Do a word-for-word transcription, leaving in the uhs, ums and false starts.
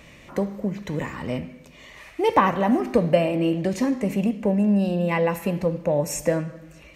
culturale. Ne parla molto bene il docente Filippo Mignini all'Huffington Post.